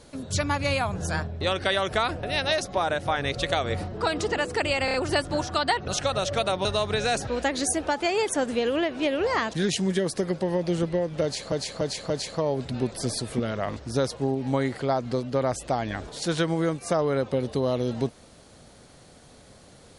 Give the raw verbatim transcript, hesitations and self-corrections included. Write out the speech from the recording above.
Przemawiająca. Jolka, Jolka? Nie, no jest parę fajnych, ciekawych. Kończy teraz karierę już zespół Szkoda? No szkoda, szkoda, bo to dobry zespół. Także sympatia jest od wielu, wielu lat. Wzięliśmy udział z tego powodu, żeby oddać choć, choć, choć hołd Budce Suflera. Zespół moich lat do, dorastania. Szczerze mówiąc, cały repertuar Budki